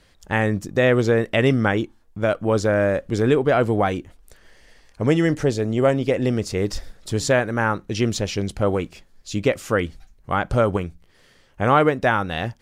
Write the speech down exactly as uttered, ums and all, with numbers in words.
and there was a, an inmate that was a was a little bit overweight. And when you're in prison, you only get limited to a certain amount of gym sessions per week. So you get three, right, per wing. And I went down there,